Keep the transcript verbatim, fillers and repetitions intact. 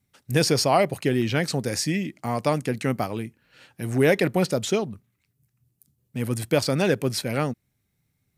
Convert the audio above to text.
nécessaire pour que les gens qui sont assis entendent quelqu'un parler. Et vous voyez à quel point c'est absurde? Mais votre vie personnelle n'est pas différente.